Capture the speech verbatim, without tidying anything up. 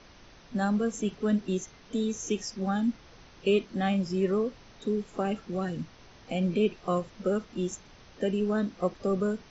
Number sequence is T six one eight nine zero two five Y and date of birth is thirty-first October